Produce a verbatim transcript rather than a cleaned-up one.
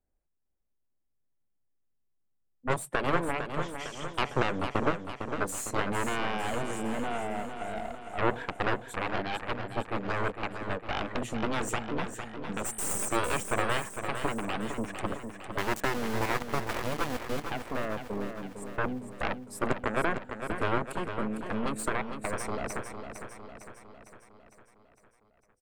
بص تقريبا ما رحتش حفلة قبل كده، بس يعني أنا عايز إن أنا آه، أروح حفلات بصراحة. أنا أحب فكرة جو الحفلات، ما بحبش الدنيا زحمة، بس قشطة لو رايح في حفلة أنا ما عنديش مشكلة. يعني مثلا النهاردة تقريبا في حفلة في الاستاد بتاع استاد القاهرة كايروكي، كان كان نفسي أروحها بس للأسف.